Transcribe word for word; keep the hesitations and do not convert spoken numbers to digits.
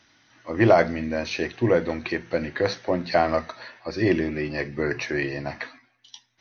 A világmindenség tulajdonképpeni központjának, az élőlények bölcsőjének.